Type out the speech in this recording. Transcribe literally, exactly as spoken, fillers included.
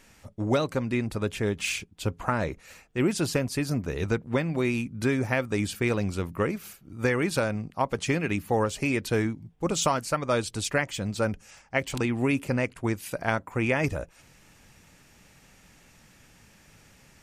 welcomed into the church to pray. There is a sense, isn't there, that when we do have these feelings of grief, there is an opportunity for us here to put aside some of those distractions and actually reconnect with our Creator.